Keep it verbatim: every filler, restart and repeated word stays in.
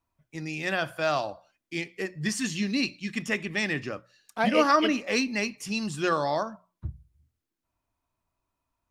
in the N F L, it, it, this is unique. You can take advantage of. You know I, it, how many it, eight and eight teams there are?